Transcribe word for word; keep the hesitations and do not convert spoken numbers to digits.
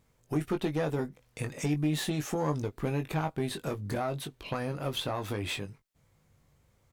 We've put together in A B C form the printed copies of God's plan of salvation.